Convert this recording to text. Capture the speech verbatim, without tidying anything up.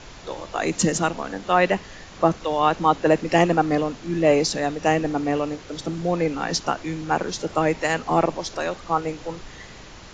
tuota, itseisarvoinen taide katoaa. Että mä ajattelen, että mitä enemmän meillä on yleisöjä, mitä enemmän meillä on niin tämmöistä moninaista ymmärrystä taiteen arvosta, jotka on niin kuin